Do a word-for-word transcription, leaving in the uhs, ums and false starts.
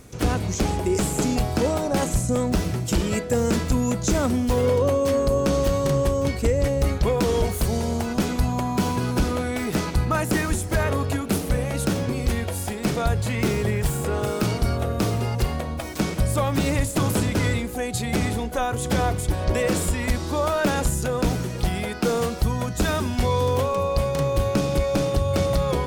Desse coração que tanto te amou, que confui, mas eu espero que o que fez comigo sirva de lição. Só me restou seguir em frente e juntar os cacos desse coração que tanto te amou.